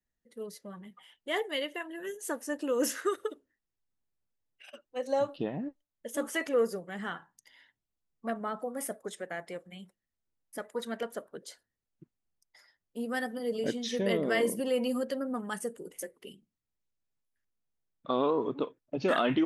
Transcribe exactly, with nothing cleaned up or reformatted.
Close कौन है? यार मेरे फैमिली में सबसे क्लोज हूँ। मतलब ठीक है। सबसे क्लोज हूँ मैं, हाँ। मम्मा को मैं सब कुछ बताती हूँ अपनी, सब कुछ मतलब सब कुछ। इवन अपने अच्छा। रिलेशनशिप एडवाइस भी लेनी हो तो मैं मम्मा से पूछ सकती ओ तो अच्छा, आंटी